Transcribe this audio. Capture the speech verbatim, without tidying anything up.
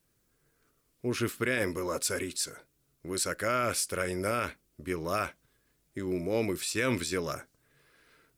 Уж и впрямь была царица. Высока, стройна, бела, и умом, и всем взяла.